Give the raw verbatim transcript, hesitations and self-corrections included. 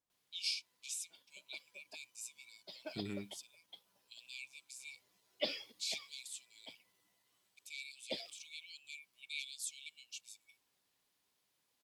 iş, bizim problemlerden severi mesela onlar da bize Çin versiyonu bir tane özel türü var. Onlar bunu yalan söylemiyormuş bizimle.